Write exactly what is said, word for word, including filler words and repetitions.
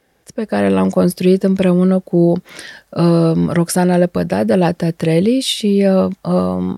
pe care l-am construit împreună cu uh, Roxana Lepădat de la Teatreli și uh, uh,